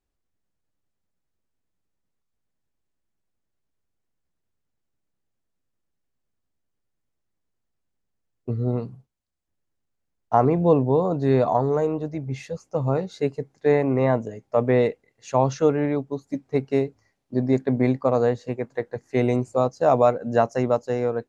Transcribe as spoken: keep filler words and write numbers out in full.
হুম, আমি বলবো যে অনলাইন যদি বিশ্বস্ত হয় সেক্ষেত্রে নেওয়া যায়, তবে সশরীরে উপস্থিত থেকে যদি একটা বিল্ড করা যায় সেক্ষেত্রে একটা ফিলিংসও আছে, আবার যাচাই বাছাইয়ের